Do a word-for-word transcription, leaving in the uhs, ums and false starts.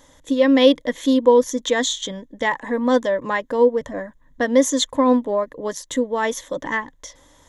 Thea made a feeble suggestion that her mother might go with her, but Missus Kronborg was too wise for that.